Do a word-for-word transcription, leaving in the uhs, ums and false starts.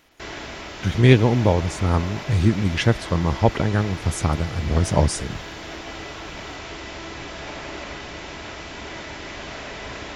Durch mehrere Umbaumaßnahmen erhielten die Geschäftsräume, Haupteingang und Fassade ein neues Aussehen.